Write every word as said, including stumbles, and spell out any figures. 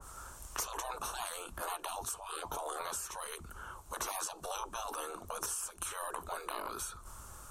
Children play and adults walk along a street which has a blue building with secured windows.